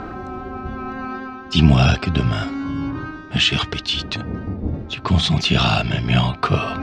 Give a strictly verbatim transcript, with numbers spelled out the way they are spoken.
Dis-moi que demain, ma chère petite, tu consentiras à m'aimer encore.